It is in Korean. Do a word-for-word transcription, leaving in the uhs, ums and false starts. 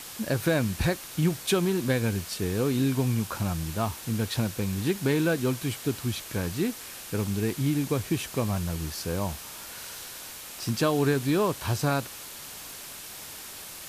에프엠 백육 점 일 메가헤르츠예요. 천육십일 입니다. 임백천의 백뮤직 매일 낮 열두 시부터 두 시까지 여러분들의 일과 휴식과 만나고 있어요. 진짜 올해도요 다사